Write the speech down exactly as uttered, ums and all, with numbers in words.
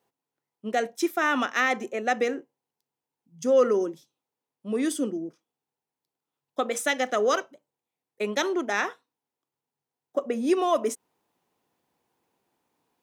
ngal cifaama aadi e label joololi mo Youssou Ndour ko ɓe sagata worɓe ɓe ngannduɗaa ko ɓe yimooɓe